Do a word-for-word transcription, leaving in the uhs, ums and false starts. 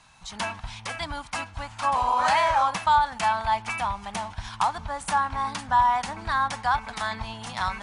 You know, if they move too quick, go away, or they're falling down like a domino. All the best are men by them, now they got the money on the